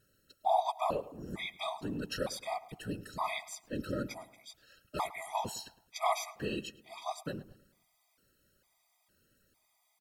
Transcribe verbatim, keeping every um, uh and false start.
all about rebuilding the trust gap between clients and contractors. I'm your host, Joshua Page, and husband.